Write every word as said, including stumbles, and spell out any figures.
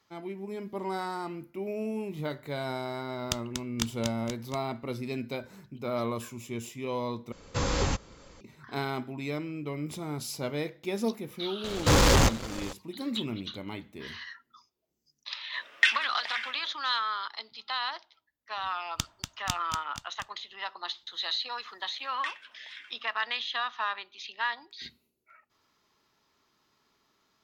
Avui volíem parlar amb tu, ja que doncs, ets la presidenta de l'associació El Treball. Uh, volíem doncs, saber què és el que feu al Trampolí. Explica'ns una mica, Maite. Bueno, el Trampolí és una entitat que, que està constituïda com a associació i fundació i que va néixer fa vint-i-cinc anys